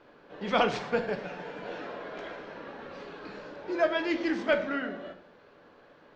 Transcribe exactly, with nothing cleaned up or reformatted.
Il va le faire. Il avait dit qu'il le ferait plus.